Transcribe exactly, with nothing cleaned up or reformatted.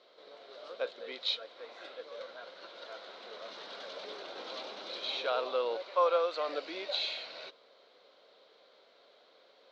That's the beach. Just shot a little photos on the beach.